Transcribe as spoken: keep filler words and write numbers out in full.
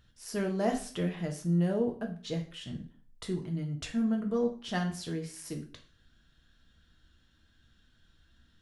Sir Leicester has no objection to an interminable chancery suit.